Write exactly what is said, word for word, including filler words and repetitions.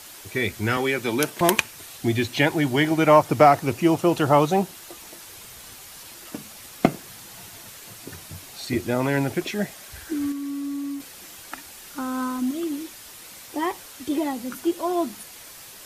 Okay, now we have the lift pump. We just gently wiggled it off the back of the fuel filter housing. See it down there in the picture? Mm, uh, maybe. That, yeah, that's the old